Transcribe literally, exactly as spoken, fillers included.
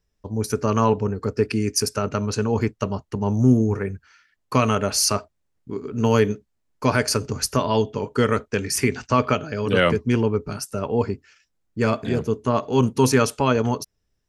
Muistetaan Albon, joka teki itsestään tämmöisen ohittamattoman muurin Kanadassa, noin kahdeksantoista autoa körötteli siinä takana ja odotti, Joo. että milloin me päästään ohi. Ja, ja tota, on tosiaan Spa ja